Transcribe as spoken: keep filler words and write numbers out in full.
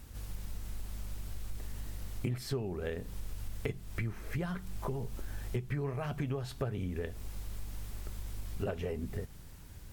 Il sole è più fiacco e più rapido a sparire. La gente